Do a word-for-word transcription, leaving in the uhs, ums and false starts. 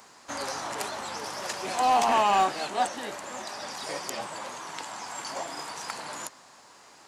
Oh, classic.